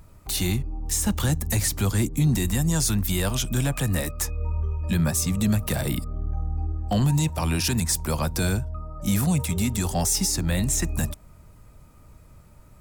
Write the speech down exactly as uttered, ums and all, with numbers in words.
Thiers s'apprête à explorer une des dernières zones vierges de la planète, le massif du Macaï. Emmenés par le jeune explorateur, ils vont étudier durant six semaines cette nature.